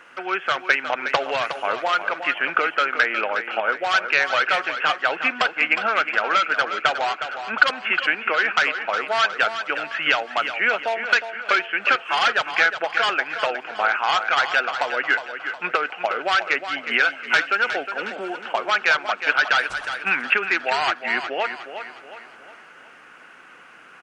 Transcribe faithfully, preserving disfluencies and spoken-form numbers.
會上被問到啊，台灣今次選舉對未來台灣嘅外交政策有啲乜嘢影響嘅時候呢，佢就回答話：咁今次選舉係台灣人用自由民主嘅方式去選出下一任嘅國家領導同埋下一屆嘅立法委員，咁對台灣嘅意義呢，係進一步鞏固台灣嘅民主體制。吳釗燮話：如果